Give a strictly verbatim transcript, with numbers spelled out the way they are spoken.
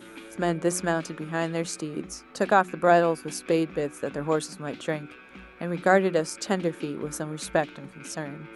The men dismounted behind their steeds, took off the bridles with spade bits that their horses might drink, and regarded us tenderfeet with some respect and concern.